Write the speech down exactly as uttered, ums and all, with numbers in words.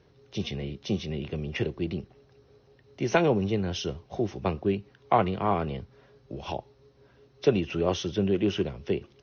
进行了进行了一个明确的规定。第三个文件呢是户府办规二零二二年五号，这里主要是针对六税两费